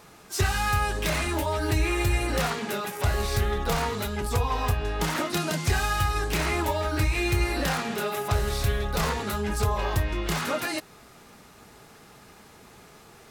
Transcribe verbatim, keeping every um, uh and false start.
嫁给我力量的凡事都能做，靠着那嫁给我力量的凡事都能做，靠着。